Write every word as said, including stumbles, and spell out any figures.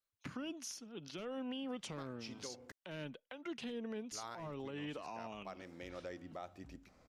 Prince Jeremy returns, and entertainments are laid on. Nemmeno dai dibattiti